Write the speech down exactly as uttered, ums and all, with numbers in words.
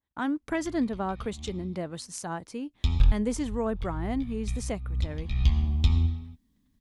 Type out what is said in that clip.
I'm president of our Christian Endeavour Society, and this is Roy Bryan, he's the secretary.